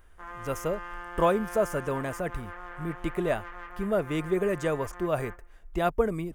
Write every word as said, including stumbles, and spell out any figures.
जसं ड्रॉइंगचा सजवण्यासाठी मी टिकल्या किंवा वेगवेगळ्या ज्या वस्तू आहेत त्या पण मी